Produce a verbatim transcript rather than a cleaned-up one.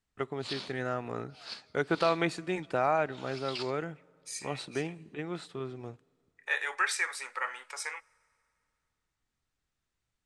pra eu comecei a treinar, mano. É que eu tava meio sedentário, mas agora, Sim, nossa, sim. bem, bem gostoso, mano. É, eu percebo, assim, pra mim tá sendo